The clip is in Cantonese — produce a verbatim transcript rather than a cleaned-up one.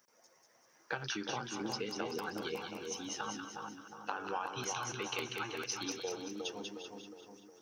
跟住關小姐就反映試衫，但話啲衫比其他人試過污糟